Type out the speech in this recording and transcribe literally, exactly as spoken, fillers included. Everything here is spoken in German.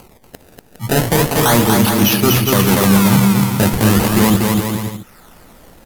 eigentlich die Schlussfolgerung der Kommission